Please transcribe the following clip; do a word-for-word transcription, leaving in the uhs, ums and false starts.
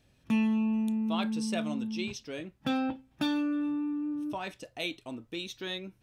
five to seven on the G string, five to eight on the B string,